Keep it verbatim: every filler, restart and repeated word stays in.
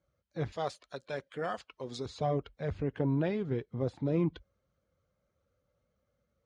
A fast attack craft of the South African Navy was named